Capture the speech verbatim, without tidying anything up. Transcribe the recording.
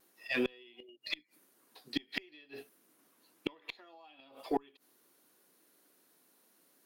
and they de- defeated North Carolina forty-two.